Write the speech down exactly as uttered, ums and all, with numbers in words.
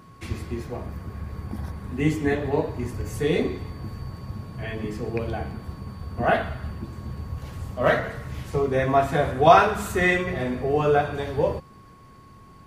is this one. This network is the same and it's overlapped. Alright? Alright? So they must have one same and overlap network.